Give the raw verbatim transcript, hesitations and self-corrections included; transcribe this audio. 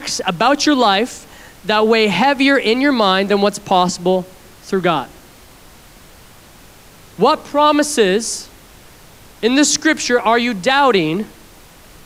about your life that weigh heavier in your mind than what's possible through God? What promises in the scripture are you doubting